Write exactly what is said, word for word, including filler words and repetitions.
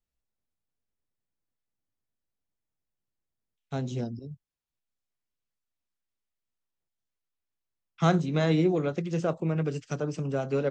हाँ जी, हाँ जी। हाँ जी, मैं यही बोल रहा था कि जैसे आपको मैंने बचत खाता भी समझा दिया और